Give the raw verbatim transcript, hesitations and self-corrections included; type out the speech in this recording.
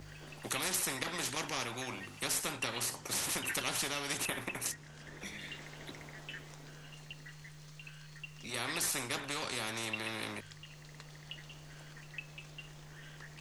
وكمان استنجاب مش باربع رجول يا اسطى، انت بص انت بتلعبش اللعبه دي كده يا عم. السنجاب بيق يعني م... م...